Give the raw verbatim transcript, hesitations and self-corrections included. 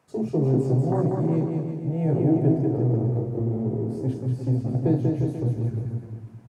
Слушается, но и не рубит слишком сильно. Опять же, чувствуете.